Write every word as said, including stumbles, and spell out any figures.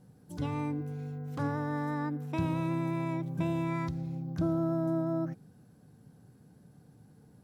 Vom Pfefferkuchen.